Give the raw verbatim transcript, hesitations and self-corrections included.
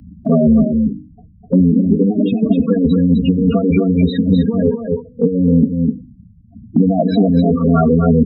You're not seeing a lot of